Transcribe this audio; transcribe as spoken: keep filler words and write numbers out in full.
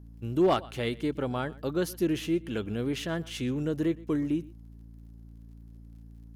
हिंदू आख्यायिकेप्रमाण अगस्त्य ऋषीक लग्नवेशांत शिव नदरेक पडली